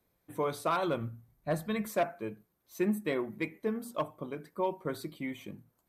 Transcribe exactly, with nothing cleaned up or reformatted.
for asylum has been accepted since they are victims of political persecution.